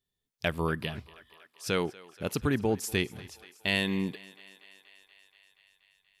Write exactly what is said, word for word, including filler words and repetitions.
ever again. So that's a pretty bold statement. And